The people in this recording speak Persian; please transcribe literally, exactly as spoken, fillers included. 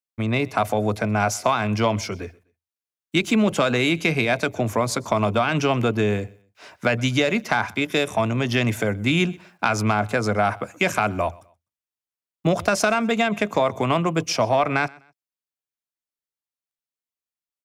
زمینه تفاوت نسل‌ها انجام شده. یکی مطالعه‌ای که هیئت کنفرانس کانادا انجام داده و دیگری تحقیق خانم جنیفر دیل از مرکز رهبری خلاق. مختصراً بگم که کارکنان رو به چهار نسل